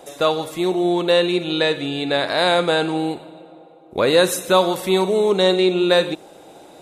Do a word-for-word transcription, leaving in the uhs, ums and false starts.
يستغفرون للذين آمنوا ويستغفرون للذين